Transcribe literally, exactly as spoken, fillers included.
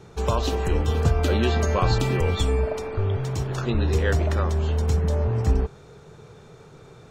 Fossil fuels. By using fossil fuels, the cleaner the air becomes.